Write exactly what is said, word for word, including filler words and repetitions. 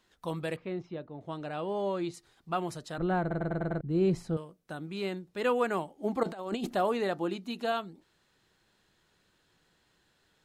Convergencia con Juan Grabois, vamos a charlar de eso también. Pero bueno, un protagonista hoy de la política